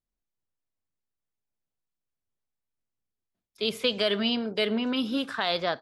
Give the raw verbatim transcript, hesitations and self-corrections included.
तो इसे गर्मी गर्मी में ही खाया जाता